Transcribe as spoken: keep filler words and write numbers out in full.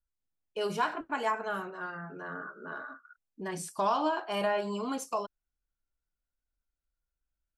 Eu já trabalhava na, na, na, na, na escola, era em uma escola